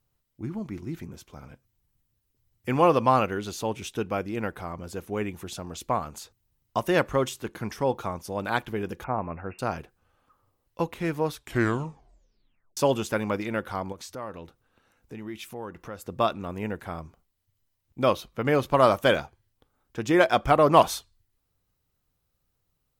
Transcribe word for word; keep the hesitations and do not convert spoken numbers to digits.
We won't be leaving this planet. In one of the monitors, a soldier stood by the intercom as if waiting for some response. Althea approached the control console and activated the comm on her side. Okay, vos care? The soldier standing by the intercom looked startled. Then he reached forward to press the button on the intercom. Nos, venimos para la Theta. Tajira el perro nos.